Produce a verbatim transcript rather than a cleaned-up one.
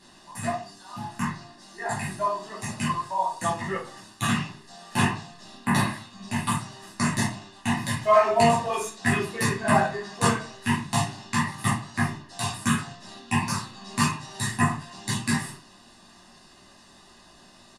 Yeah, double through. Double through. Try to walk those, those fifty pads in quick.